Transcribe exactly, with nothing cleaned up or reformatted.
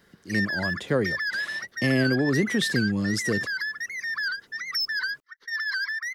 in Ontario. And what was interesting was that